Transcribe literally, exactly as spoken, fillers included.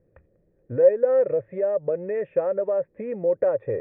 લૈલા રસિયા બંને શાનવાસથી મોટા છે.